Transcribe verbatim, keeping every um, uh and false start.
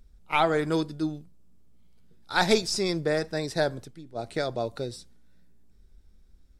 I already know what to do. I hate seeing bad things happen to people I care about because